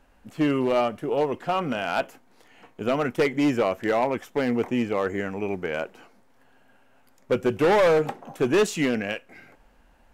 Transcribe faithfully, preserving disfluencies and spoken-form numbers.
to uh, to overcome that is I'm going to take these off here. I'll explain what these are here in a little bit. But the door to this unit